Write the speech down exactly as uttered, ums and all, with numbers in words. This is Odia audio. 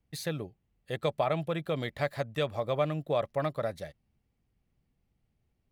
ଅରିସେଲୁ ଏକ ପାରମ୍ପରିକ ମିଠା ଖାଦ୍ୟ ଭଗବାନଙ୍କୁ ଅର୍ପଣ କରାଯାଏ ।